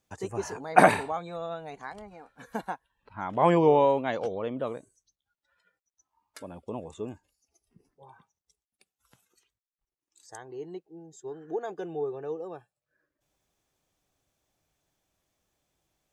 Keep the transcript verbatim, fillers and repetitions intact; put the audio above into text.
Tích cái sự may mắn của bao nhiêu ngày tháng ấy anh em ạ. Thả bao nhiêu ngày ổ đây mới được đấy. Con này cuốn ổ xuống này. Wow. Sáng đến nick xuống bốn năm cân mồi còn đâu nữa mà.